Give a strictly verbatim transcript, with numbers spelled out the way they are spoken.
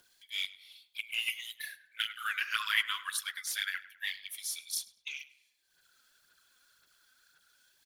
Number in L A numbers like I said after the offices.